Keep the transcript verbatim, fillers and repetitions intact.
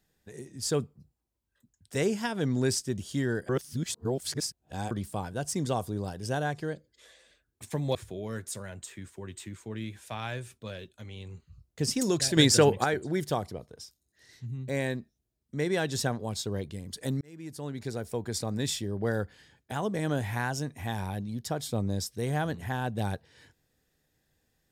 So they have him listed here thirty-five. That seems awfully light. Is that accurate? From what for? It's around two forty, two forty-five. But I mean, because he looks that, to me. So I we've talked about this, mm-hmm. and maybe I just haven't watched the right games, and maybe it's only because I focused on this year where Alabama hasn't had. You touched on this. They haven't had that